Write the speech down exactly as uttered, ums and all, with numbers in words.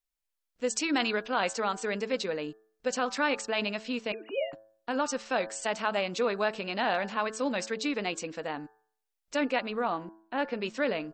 There's too many replies to answer individually, but I'll try explaining a few things. A lot of folks said how they enjoy working in U R and how it's almost rejuvenating for them. Don't get me wrong, U R can be thrilling,